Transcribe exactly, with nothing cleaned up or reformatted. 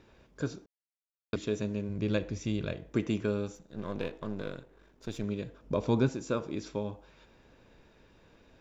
cause pictures and then they like to see like pretty girls and all that on the social media but for girls itself is for